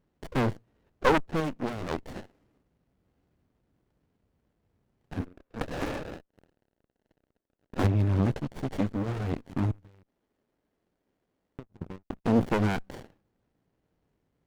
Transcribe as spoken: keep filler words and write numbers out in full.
opaque white. And you know, little touches of white into that